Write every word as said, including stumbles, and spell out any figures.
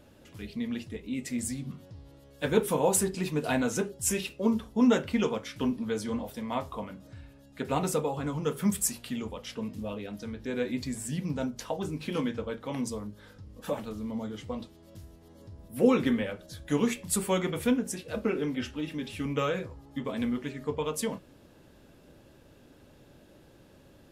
sprich nämlich der E T sieben. Er wird voraussichtlich mit einer siebzig und hundert Kilowattstunden Version auf den Markt kommen. Geplant ist aber auch eine hundertfünfzig Kilowattstunden Variante, mit der der E T sieben dann tausend Kilometer weit kommen soll. Da sind wir mal gespannt. Wohlgemerkt, Gerüchten zufolge befindet sich Apple im Gespräch mit Hyundai über eine mögliche Kooperation.